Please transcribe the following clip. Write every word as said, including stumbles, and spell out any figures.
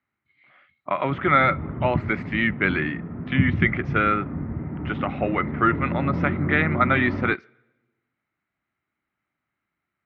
I was going to ask this to you, Billy. Do you think it's a just a whole improvement on the second game? I know you said it's